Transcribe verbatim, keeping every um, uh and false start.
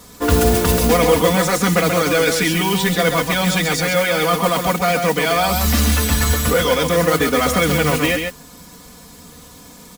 Bueno, pues con esas temperaturas, ya ves, sin luz, sin calefacción, sin aseo y además con las puertas estropeadas. Luego, dentro de un ratito, a las tres menos diez.